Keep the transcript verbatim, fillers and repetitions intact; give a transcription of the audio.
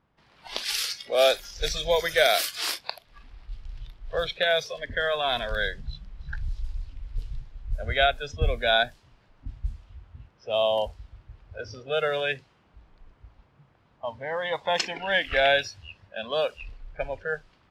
But this is what we got. First cast on the Carolina rigs. And we got this little guy. So this is literally a very effective rig, guys. And look, come up here.